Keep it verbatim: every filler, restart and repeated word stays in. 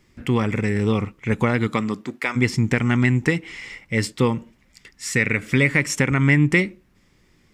a tu alrededor. Recuerda que cuando tú cambias internamente, esto se refleja externamente